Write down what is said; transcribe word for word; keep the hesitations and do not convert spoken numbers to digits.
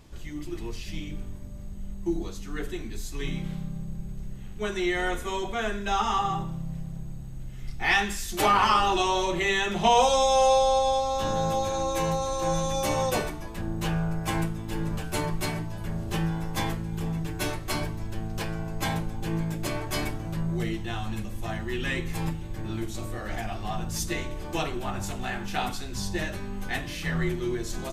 cute little sheep who was drifting to sleep when the earth opened up and swallowed him whole. Way down in the fiery lake, Lucifer had a lot at stake, but he wanted some lamb chops instead, and Sherry Lewis was